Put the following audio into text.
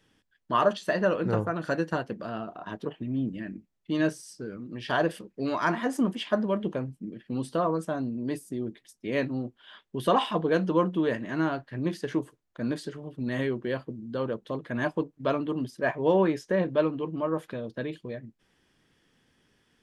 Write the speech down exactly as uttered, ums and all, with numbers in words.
ما اعرفش ساعتها لو انت اه. فعلا خدتها هتبقى هتروح لمين يعني. في ناس مش عارف، وانا حاسس ان مفيش حد برضو كان في مستوى مثلا ميسي وكريستيانو وصلاح بجد برضو يعني. انا كان نفسي اشوفه، كان نفسي اشوفه في النهائي وبياخد دوري ابطال، كان هياخد بالون دور مستريح، وهو يستاهل بالون دور مره في تاريخه يعني.